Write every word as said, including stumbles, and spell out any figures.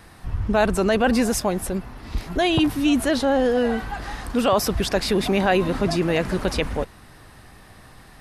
Bardzo, najbardziej ze słońcem. No i widzę, że dużo osób już tak się uśmiecha i wychodzimy, jak tylko ciepło.